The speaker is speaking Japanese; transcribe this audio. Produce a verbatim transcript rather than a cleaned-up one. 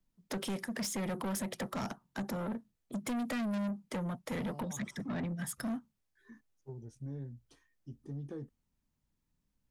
と計画している旅行先とか、あと行ってみたいなって思っている旅行先とかありますか？そうですね。行ってみたい